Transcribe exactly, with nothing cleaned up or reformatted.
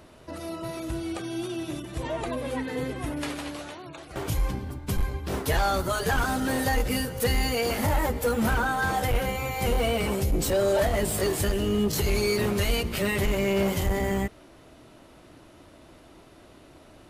क्या गुलाम लगते हैं तुम्हारे जो ऐसे जंजीर में खड़े हैं।